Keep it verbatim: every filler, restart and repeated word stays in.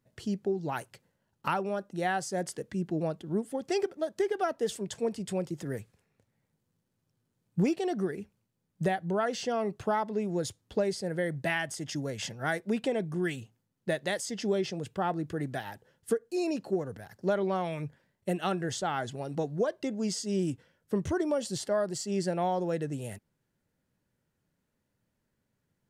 people like. I want the assets that people want to root for. Think, think about this from twenty twenty-three. We can agree that Bryce Young probably was placed in a very bad situation, right? We can agree that that situation was probably pretty bad for any quarterback, let alone an undersized one. But what did we see from pretty much the start of the season all the way to the end?